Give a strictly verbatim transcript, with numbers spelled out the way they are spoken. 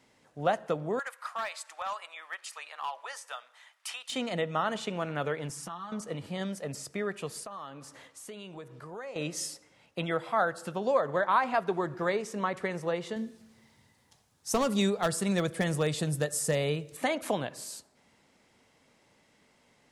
Let the word of Christ dwell in you richly in all wisdom, teaching and admonishing one another in psalms and hymns and spiritual songs, singing with grace in your hearts to the Lord. Where I have the word grace in my translation, some of you are sitting there with translations that say thankfulness.